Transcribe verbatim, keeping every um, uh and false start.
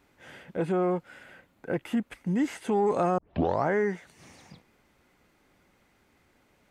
Also er kippt nicht so äh,